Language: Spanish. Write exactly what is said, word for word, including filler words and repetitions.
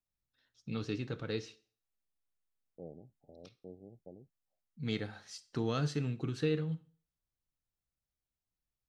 No sé si te parece. Bueno, a ver, puede ser, ¿cuál es? Mira, si tú vas en un crucero